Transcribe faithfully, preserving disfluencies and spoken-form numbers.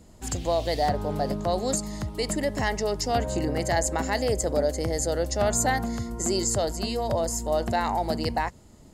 واقع در گنبد کاووس به طول پنجاه و چهار کیلومتر از محل اعتبارات هزار و چهارصد زیرسازی و آسفالت و آماده بخش